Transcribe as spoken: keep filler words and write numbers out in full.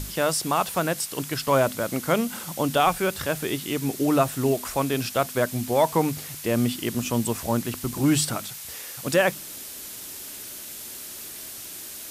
smart vernetzt und gesteuert werden können. Und dafür treffe ich eben Olaf Log von den Stadtwerken Borkum, der mich eben schon so freundlich begrüßt hat. Und der